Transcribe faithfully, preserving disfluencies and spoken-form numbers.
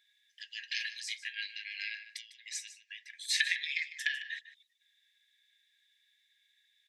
da guardare così per andare a letto, onestamente non succede niente.